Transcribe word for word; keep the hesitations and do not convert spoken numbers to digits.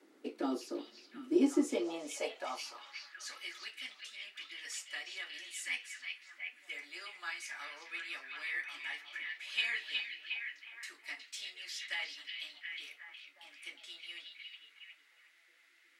insect also. This is an insect also. So if we continue to do the study of insects, their little minds are already aware, and I prepare them to continue studying and, and continue